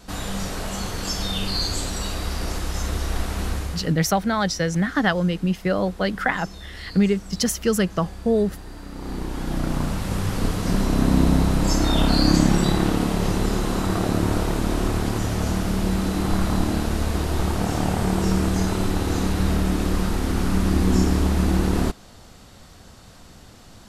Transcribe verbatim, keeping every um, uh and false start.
And their self-knowledge says, nah, that will make me feel like crap. I mean, it, it just feels like the whole